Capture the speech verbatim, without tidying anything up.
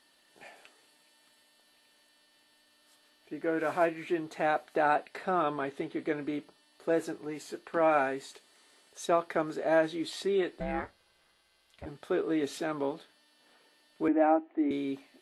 If you go to hydrogen tap dot com, I think you're going to be pleasantly surprised. The cell comes as you see it there, completely assembled, without the